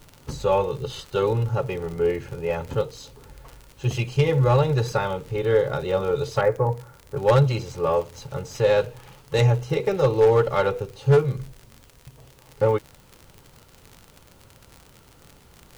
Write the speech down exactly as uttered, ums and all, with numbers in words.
saw that the stone had been removed from the entrance. So she came running to Simon Peter and the other disciple, the one Jesus loved, and said, "They have taken the Lord out of the tomb." Then we